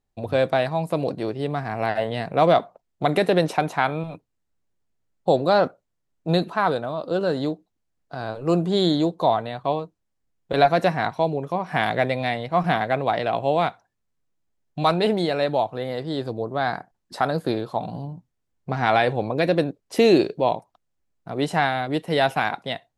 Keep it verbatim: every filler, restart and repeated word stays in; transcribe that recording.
ผมเคยไปห้องสมุดอยู่ที่มหาลัยเนี่ยแล้วแบบมันก็จะเป็นชั้นๆผมก็นึกภาพอยู่นะว่าเออแต่ยุคเอ่อรุ่นพี่ยุคก่อนเนี่ยเขาเวลาเขาจะหาข้อมูลเขาหากันยังไงเขาหากันไหวเหรอเพราะว่ามันไม่มีอะไรบอกเลยไงพี่สมมุติว่าชั้นหนังสือของมหาลัยผมมันก็จะเป็นชื่อบอกอ่ะวิชาวิทยาศาสตร์เนี่ย